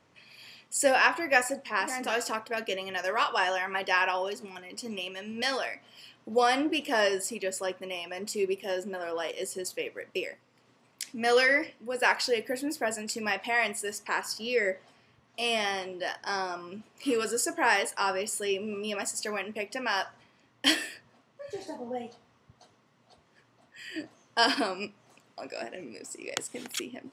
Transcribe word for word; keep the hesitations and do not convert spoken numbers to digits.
So after Gus had passed, my parents always talked about getting another Rottweiler, and my dad always wanted to name him Miller. One, because he just liked the name, and two, because Miller Lite is his favorite beer. Miller was actually a Christmas present to my parents this past year, and um, he was a surprise, obviously. Me and my sister went and picked him up. Just step away. Um, I'll go ahead and move so you guys can see him.